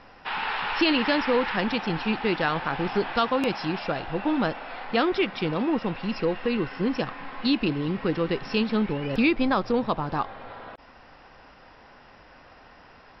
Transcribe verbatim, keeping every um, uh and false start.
谢里将球传至禁区，队长法图斯高高跃起，甩头攻门，杨志只能目送皮球飞入死角，一比零，贵州队先声夺人。体育频道综合报道。